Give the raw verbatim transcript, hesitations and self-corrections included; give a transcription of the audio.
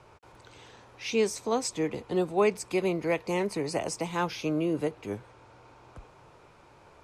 She is flustered and avoids giving direct answers as to how she knew Victor.